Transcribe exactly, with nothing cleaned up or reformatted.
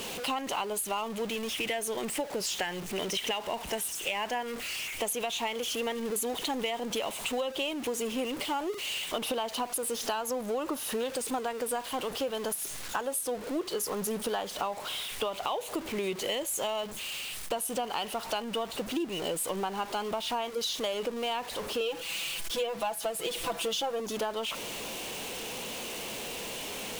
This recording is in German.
bekannt alles war und wo die nicht wieder so im Fokus standen. Und ich glaube auch, dass er dann, dass sie wahrscheinlich jemanden gesucht haben, während die auf Tour gehen, wo sie hin kann. Und vielleicht hat sie sich da so wohl gefühlt, dass man dann gesagt hat, okay, wenn das alles so gut ist und sie vielleicht auch dort aufgeblüht ist, äh, dass sie dann einfach dann dort geblieben ist. Und man hat dann wahrscheinlich schnell gemerkt, okay, hier, was weiß ich, Patricia, wenn die dadurch